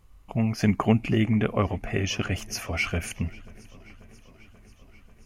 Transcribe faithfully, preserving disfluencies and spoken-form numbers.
sind grundlegende europäische Rechtsvorschriften.